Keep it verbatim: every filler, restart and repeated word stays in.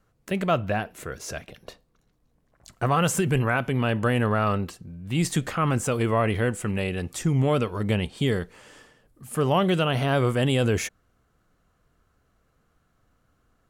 Think about that for a second. I've honestly been wrapping my brain around these two comments that we've already heard from Nate and two more that we're going to hear for longer than I have of any other show.